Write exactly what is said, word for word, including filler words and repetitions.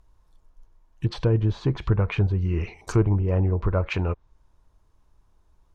It stages six productions a year, including the annual production of